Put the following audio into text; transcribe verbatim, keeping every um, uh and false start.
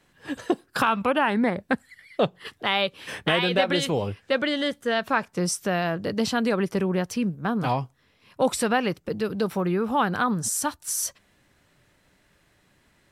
Kan på dig med. nej, nej, nej, den där det blir svår. Det blir lite faktiskt, det, det kände jag lite roliga timmen. Ja. Också väldigt, då, då får du ju ha en ansats.